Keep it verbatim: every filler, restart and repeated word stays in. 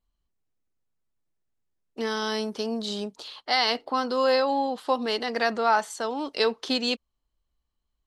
Ah, entendi. É, quando eu formei na graduação, eu queria